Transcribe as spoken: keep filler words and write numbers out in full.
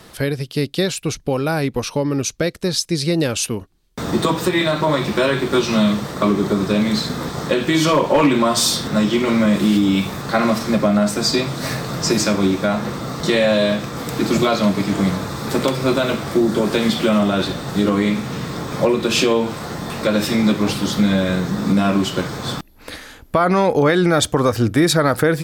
φέρθηκε και στους πολλά υποσχόμενους παίκτες της γενιάς του. Οι top τρία είναι ακόμα εκεί πέρα και παίζουν καλό επίπεδο τένις. Ελπίζω όλοι μας να γίνουμε ή κάνουμε αυτή την επανάσταση, σε εισαγωγικά, και, και τους βγάζαμε από εκεί που είναι. Θα τότε θα ήταν που το τένις πλέον αλλάζει, η ροή, όλο το show κατευθύνεται προς τους νε, νεαρούς παίκτες. Πάνω, ο Έλληνας πρωταθλητής αναφέρθηκε